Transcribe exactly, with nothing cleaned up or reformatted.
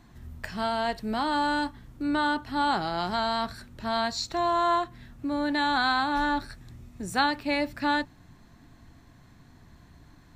Kadma mapach pashta munach zakef kad